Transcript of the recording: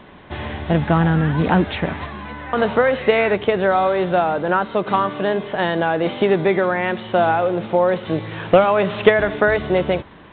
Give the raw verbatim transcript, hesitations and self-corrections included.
that have gone on the out trip. On the first day, the kids are always, uh, they're not so confident, and uh, they see the bigger ramps uh, out in the forest, and they're always scared at first, and they think,